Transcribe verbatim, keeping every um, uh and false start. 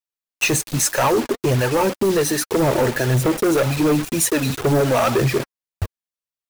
Český Scout je nevládní nezisková organizace zabývající se výchovou mládeže.